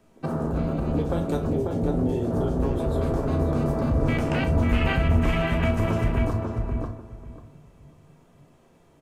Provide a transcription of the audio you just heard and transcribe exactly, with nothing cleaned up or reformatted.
Mais pas un quatre, mais pas un quatre, mais non, ça se fait.